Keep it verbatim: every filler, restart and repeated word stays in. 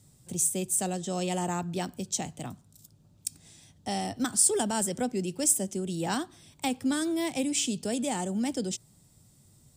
tristezza, la gioia, la rabbia, eccetera. Eh, ma sulla base proprio di questa teoria, Ekman è riuscito a ideare un metodo